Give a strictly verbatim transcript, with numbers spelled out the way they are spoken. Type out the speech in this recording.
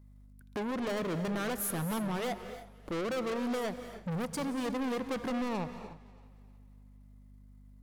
டூர்ல ரெண்டு நாளா செம மழை, போற வழியில நிலச்சரிவு எதுவும் ஏற்பட்டுருமோ?